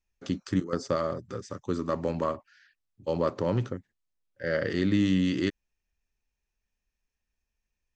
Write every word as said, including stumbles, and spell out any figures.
que criou essa, essa coisa da bomba, bomba atômica, é, ele,